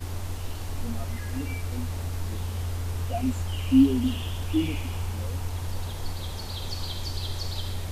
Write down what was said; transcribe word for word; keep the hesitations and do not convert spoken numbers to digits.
Ganz viel